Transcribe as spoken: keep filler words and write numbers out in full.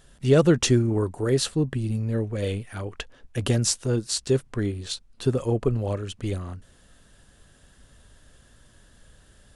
The other two were gracefully beating their way out against the stiff breeze to the open waters beyond.